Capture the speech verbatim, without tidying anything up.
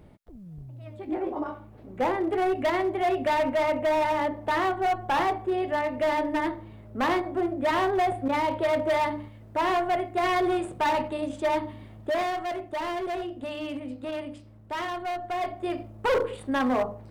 Gandrai, gandrai, ga-ga-ga, tavo pati ragana, man bundelis nekepė, pavartelis pakišė, tie varteliai girgž, girgž, tavo pati pukšt namo.